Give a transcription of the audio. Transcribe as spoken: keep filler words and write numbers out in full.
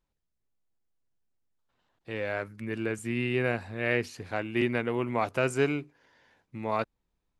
يا ابن اللذينة، ماشي خلينا نقول معتزل.